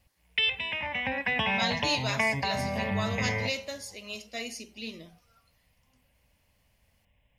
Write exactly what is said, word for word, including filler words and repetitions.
Maldivas clasificó a dos atletas en esta disciplina.